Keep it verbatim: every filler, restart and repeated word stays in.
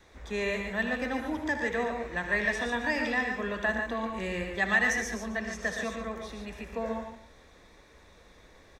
que no es lo que nos gusta, pero las reglas son las reglas y por lo tanto eh, llamar a esa segunda licitación significó